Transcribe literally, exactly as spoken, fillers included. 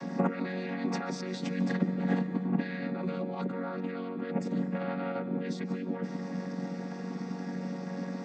Fantastic street, and I'm gonna walk around your orbit, uh, basically work.